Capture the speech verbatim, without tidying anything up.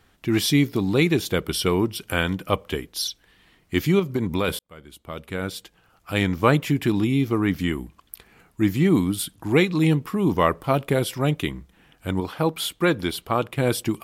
to receive the latest episodes and updates. If you have been blessed by this podcast, I invite you to leave a review. Reviews greatly improve our podcast ranking and will help spread this podcast to